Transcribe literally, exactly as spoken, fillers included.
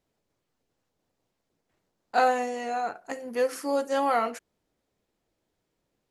哎呀，哎，你别说，今天晚上